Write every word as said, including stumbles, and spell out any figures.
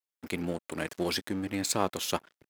muuttuneet vuosikymmenien saatossa